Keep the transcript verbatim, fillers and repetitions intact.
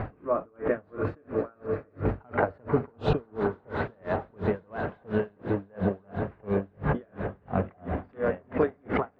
right the way down with a simple allocation. Okay, so if we put a silver across there, we'll be at the absolute level there for... Yeah. Okay. So yeah, completely flat